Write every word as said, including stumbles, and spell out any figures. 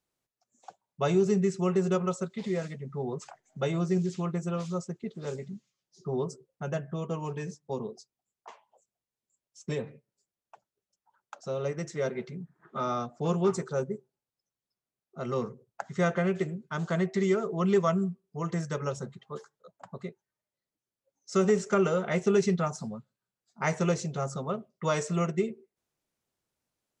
By using this voltage doubler circuit, we are getting two volts. By using this voltage doubler circuit, we are getting two volts, and then total voltage is four volts. It's clear. So like this, we are getting uh, four volts across the uh, load. If you are connecting, I'm connected here only one voltage doubler circuit. Okay. So this is called uh, isolation transformer. Isolation transformer to isolate the